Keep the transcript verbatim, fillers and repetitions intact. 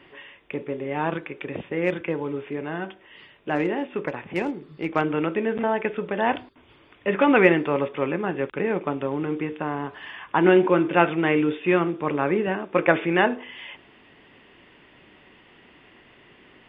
que pelear, que crecer, que evolucionar. La vida es superación. Y cuando no tienes nada que superar, es cuando vienen todos los problemas, yo creo. Cuando uno empieza a no encontrar una ilusión por la vida, porque al final